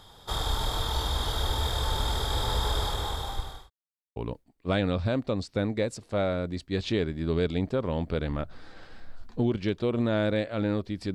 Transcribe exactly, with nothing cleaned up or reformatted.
Lionel Hampton, Stan Getz, fa dispiacere di doverli interrompere, ma urge tornare alle notizie